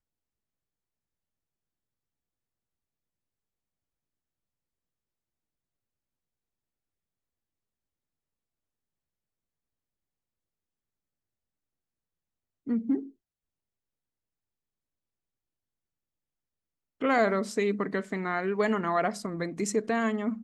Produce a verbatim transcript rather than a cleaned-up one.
Ujú. Claro, sí, porque al final, bueno, ahora son veintisiete años,